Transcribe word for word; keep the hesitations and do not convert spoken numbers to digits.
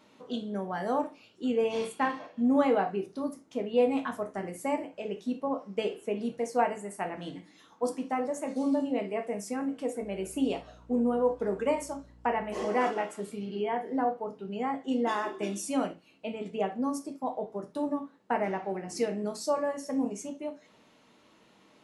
innovador y de esta nueva virtud que viene a fortalecer el equipo de Felipe Suárez de Salamina. Hospital de segundo nivel de atención que se merecía un nuevo progreso para mejorar la accesibilidad, la oportunidad y la atención en el diagnóstico oportuno para la población, no solo de este municipio,